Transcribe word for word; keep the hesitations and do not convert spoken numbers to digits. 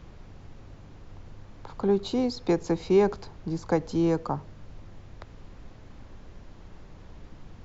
включи спецэффект дискотека